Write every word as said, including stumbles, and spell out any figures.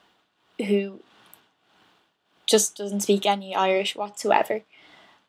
who just doesn't speak any Irish whatsoever.